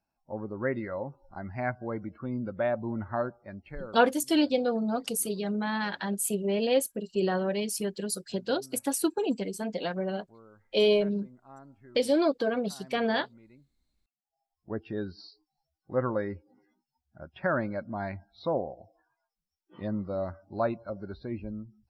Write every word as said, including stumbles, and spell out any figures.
over the radio. I'm halfway between the baboon heart and terror. Ahorita estoy leyendo uno que se llama Ancibeles, perfiladores y otros objetos. Está súper interesante, la verdad. Eh, es una autora mexicana. Which is literally uh, tearing at my soul in the light of the decision